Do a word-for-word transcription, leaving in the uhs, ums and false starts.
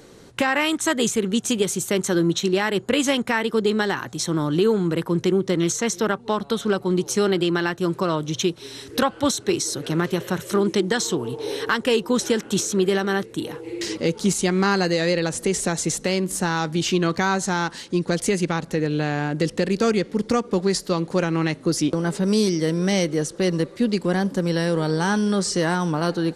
Carenza dei servizi di assistenza domiciliare e presa in carico dei malati sono le ombre contenute nel sesto rapporto sulla condizione dei malati oncologici, troppo spesso chiamati a far fronte da soli, anche ai costi altissimi della malattia. E chi si ammala deve avere la stessa assistenza vicino casa in qualsiasi parte del, del territorio e purtroppo questo ancora non è così. Una famiglia in media spende più di quarantamila euro all'anno se ha un malato di